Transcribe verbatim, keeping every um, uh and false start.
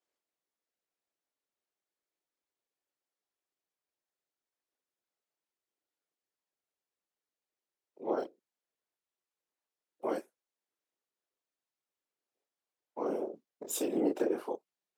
Ouais, ouais, ouais. C'est limité des fois.